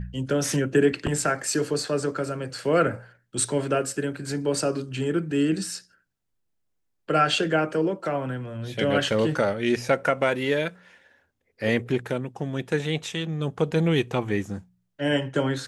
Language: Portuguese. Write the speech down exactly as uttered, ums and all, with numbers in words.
Então, assim, eu teria que pensar que se eu fosse fazer o casamento fora, os convidados teriam que desembolsar do dinheiro deles pra chegar até o local, né, mano? Então, eu Chega até acho o que local. E isso acabaria é, implicando com muita gente não podendo ir, talvez, né? é, então isso